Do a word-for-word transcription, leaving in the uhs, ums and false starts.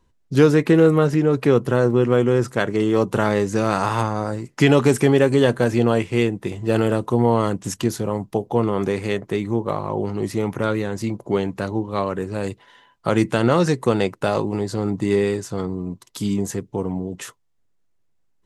Yo sé que no es más sino que otra vez vuelva y lo descargue y otra vez, ay, sino que es que mira que ya casi no hay gente, ya no era como antes que eso era un poco non de gente y jugaba uno y siempre habían cincuenta jugadores ahí. Ahorita no, se conecta uno y son diez son quince por mucho.